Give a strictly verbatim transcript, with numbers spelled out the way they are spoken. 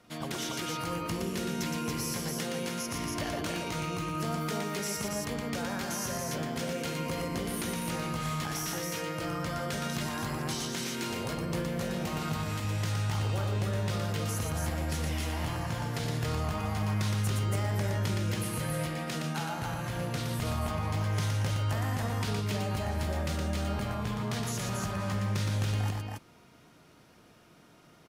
I wish you could avoid peace. My days gotta leave me the focus of my celebrating with you. I sit down on the couch, wondering why. I wonder what it's like to have it all, to never be afraid I will fall. I don't think I've ever known time.